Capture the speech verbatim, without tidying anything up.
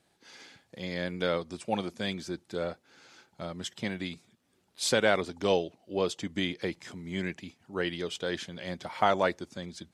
And uh, that's one of the things that uh, uh, Mister Kennedy set out as a goal, was to be a community radio station and to highlight the things that